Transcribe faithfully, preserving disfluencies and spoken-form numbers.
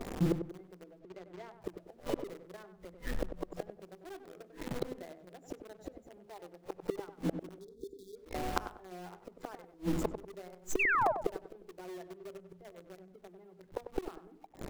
l'elemento dell'attività didattica oppure durante il spostamento da lavoro, invece l'assicurazione sanitaria per parte ha eh, a che fare con i diversi, appunto dalla lingua professionale garantita almeno per quattro anni,